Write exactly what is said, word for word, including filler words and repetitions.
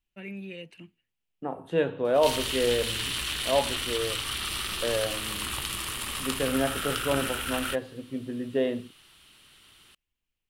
fare indietro. No, certo, è ovvio che, è ovvio che ehm, determinate persone possono anche essere più intelligenti.